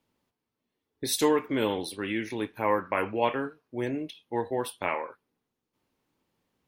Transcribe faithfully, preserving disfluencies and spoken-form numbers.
Historic mills were usually powered by water, wind, or horsepower.